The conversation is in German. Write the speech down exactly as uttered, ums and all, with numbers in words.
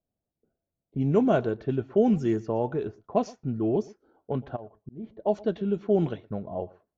Die Nummer der Telefonseelsorge ist kostenlos und taucht nicht auf der Telefonrechnung auf.